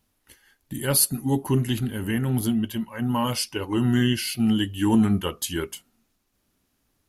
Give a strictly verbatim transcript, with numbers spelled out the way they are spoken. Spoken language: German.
Die ersten urkundlichen Erwähnungen sind mit dem Einmarsch der römischen Legionen datiert.